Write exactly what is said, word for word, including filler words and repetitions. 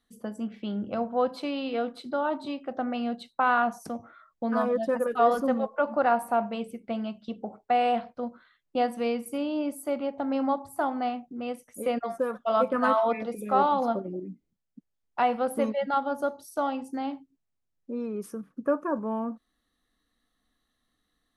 enfim, eu vou te eu te dou a dica também, eu te passo o Ah, nome eu te das escolas, agradeço eu vou muito. procurar saber se tem aqui por perto, e às vezes seria também uma opção, né, mesmo que você não Isso, coloque fica mais na outra perto da outra escola, escola. aí você vê Sim, novas opções, né. isso. Então tá bom.